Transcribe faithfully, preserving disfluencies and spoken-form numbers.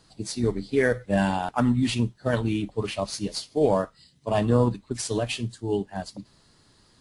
You can see over here that I'm using currently Photoshop C S four, but I know the quick selection tool has